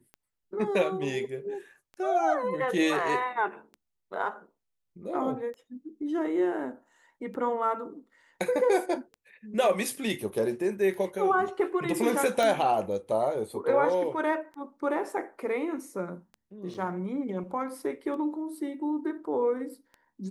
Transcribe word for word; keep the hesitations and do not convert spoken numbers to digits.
Não, Amiga. Tá, é, não porque. é. Ah, Não. olha, já ia ir para um lado. Porque assim, Não, me explica, eu quero entender qual que é. eu o- acho que é por Não tô isso falando que já você tá que. errada, tá? Eu só Eu acho que por, tô. e- por essa crença já Hum. minha, pode ser que eu não consigo depois